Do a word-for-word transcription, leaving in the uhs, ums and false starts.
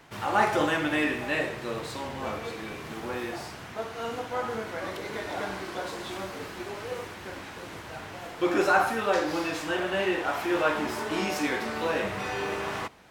I like the laminated neck though so much. The, the way it's. But uh, no problem, my friend. It can, it can be touched if you want to. Because I feel like when it's laminated, I feel like it's easier to play.